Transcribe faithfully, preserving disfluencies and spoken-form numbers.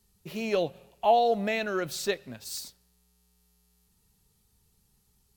heal all manner of sickness.